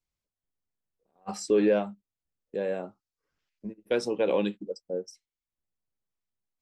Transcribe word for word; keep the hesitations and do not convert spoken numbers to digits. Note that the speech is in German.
Ach so, ja. Ja, ja. Nee, ich weiß auch gerade auch nicht, wie das heißt.